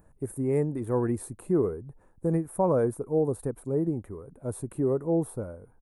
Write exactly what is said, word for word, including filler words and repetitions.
If the end is already secured, then it follows that all the steps leading to it are secured also.